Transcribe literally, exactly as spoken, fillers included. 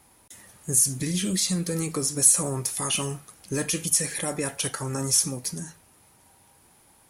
"Zbliżył się do niego z wesołą twarzą, lecz wicehrabia czekał nań smutny."